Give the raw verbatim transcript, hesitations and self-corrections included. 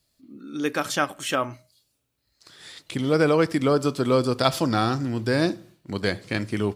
לכך שאנחנו שם. כאילו, לא יודע, לא ראיתי לא את זאת ולא את זאת, אף עונה, אני מודה, מודה, כן, כאילו,